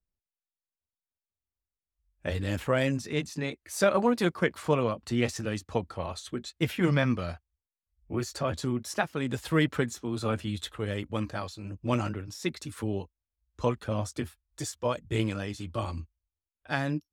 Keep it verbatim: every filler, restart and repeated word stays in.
Hey there, friends. It's Nick. So I want to do a quick follow-up to yesterday's podcast, which, if you remember, was titled Staffily, the three principles I've used to create one thousand one hundred sixty-four podcasts if, despite being a lazy bum. And